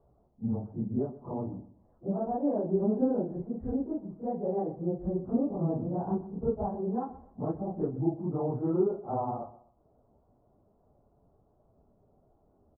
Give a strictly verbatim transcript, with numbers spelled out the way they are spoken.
Non, c'est dire quand même. On va parler euh, des enjeux de sécurité qui se cachent derrière la signature électronique. On en a déjà un petit peu parlé là. Moi, je pense qu'il y a beaucoup d'enjeux à